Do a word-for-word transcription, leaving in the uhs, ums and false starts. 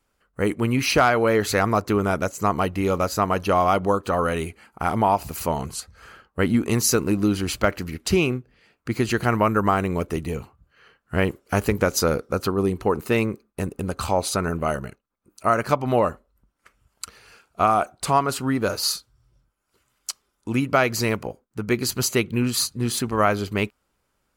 right? When you shy away or say, I'm not doing that, that's not my deal, that's not my job, I worked already, I'm off the phones, right? You instantly lose respect of your team because you're kind of undermining what they do, right? I think that's a that's a really important thing in, in the call center environment. All right, a couple more. Uh, Thomas Rivas, lead by example. The biggest mistake new, new supervisors make